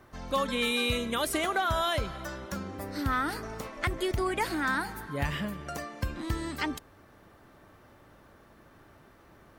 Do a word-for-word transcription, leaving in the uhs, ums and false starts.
Cô gì nhỏ xíu đó ơi. Hả? Anh kêu tôi đó hả? Dạ.